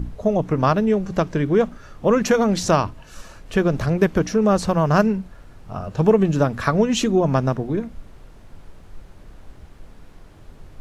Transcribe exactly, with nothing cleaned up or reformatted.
콩 어플 많은 이용 부탁드리고요. 오늘 최강시사, 최근 당대표 출마 선언한 더불어민주당 강훈식 의원 만나보고요.